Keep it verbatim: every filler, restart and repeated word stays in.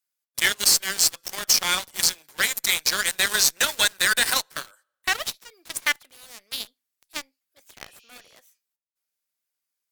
Dear listeners, the poor child is in grave danger and there is no one there to help her. I wish it didn't just have to be you and me, and Mister Asmodeus.